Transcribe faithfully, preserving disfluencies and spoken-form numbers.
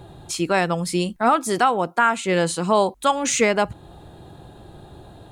奇怪的东西。然后直到我大学的时候，中学的